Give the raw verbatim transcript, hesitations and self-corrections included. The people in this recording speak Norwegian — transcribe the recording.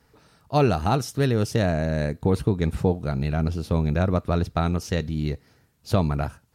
aller helst vil jeg jo se Kolskogen foran i denne sesongen. Det hadde vært veldig spennende å se de sammen der.